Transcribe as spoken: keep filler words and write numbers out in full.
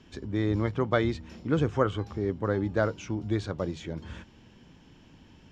de nuestro país y los esfuerzos que, por evitar su desaparición.